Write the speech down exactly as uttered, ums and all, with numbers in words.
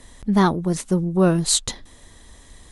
That was the worst.